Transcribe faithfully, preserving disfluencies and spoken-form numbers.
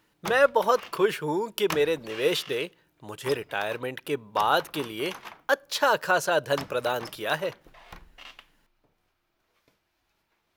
मैं बहुत खुश हूँ कि मेरे निवेश ने मुझे रिटायरमेंट के बाद के लिए अच्छा खासा धन प्रदान किया है।